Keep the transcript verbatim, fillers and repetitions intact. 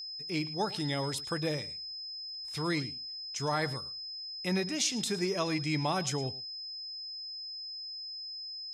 eight working hours per day. three. Driver. In addition to the L E D module,